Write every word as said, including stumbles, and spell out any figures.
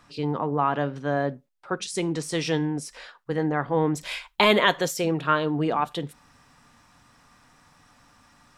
making a lot of the purchasing decisions within their homes. And at the same time, we often